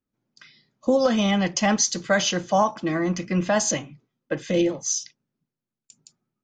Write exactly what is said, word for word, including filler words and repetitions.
Houlihan attempts to pressure Faulkner into confessing, but fails.